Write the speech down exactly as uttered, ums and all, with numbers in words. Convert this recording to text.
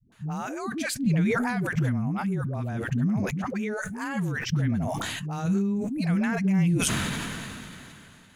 Uh, or just, you know, your average criminal, not your above average criminal like Trump, but your average criminal, uh, who, you know, not a guy who's